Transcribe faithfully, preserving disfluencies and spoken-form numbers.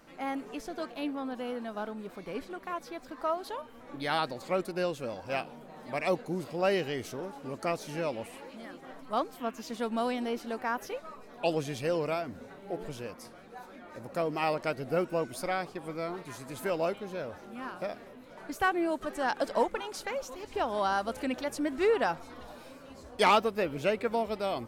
En is dat ook een van de redenen waarom je voor deze locatie hebt gekozen? Ja, dat grotendeels wel, ja. Maar ook hoe het gelegen is hoor, de locatie zelf. Ja. Want, wat is er zo mooi aan deze locatie? Alles is heel ruim opgezet. En we komen eigenlijk uit het doodlopen straatje vandaan, dus het is veel leuker zo. Ja. Ja. We staan nu op het, uh, het openingsfeest. Heb je al uh, wat kunnen kletsen met buren? Ja, dat hebben we zeker wel gedaan.